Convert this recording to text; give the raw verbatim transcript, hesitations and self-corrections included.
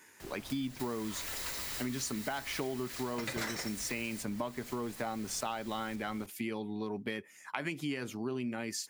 Like, he throws, I mean, just some back shoulder throws. They're just insane. Some bucket throws down the sideline, down the field a little bit. I think he has really nice